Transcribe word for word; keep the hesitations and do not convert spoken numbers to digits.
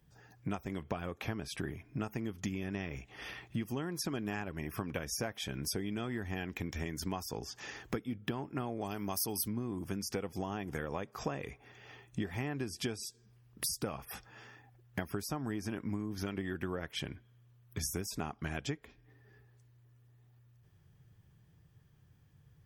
Nothing of biochemistry, nothing of D N A. You've learned some anatomy from dissection, so you know your hand contains muscles, but you don't know why muscles move instead of lying there like clay. Your hand is just stuff, and for some reason it moves under your direction. Is this not magic?